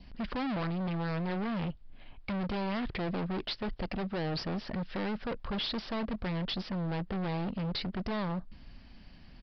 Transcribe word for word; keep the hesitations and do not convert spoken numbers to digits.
Before morning they were on their way, and the day after they reached the thicket of roses, and Fairyfoot pushed aside the branches and led the way into the dell.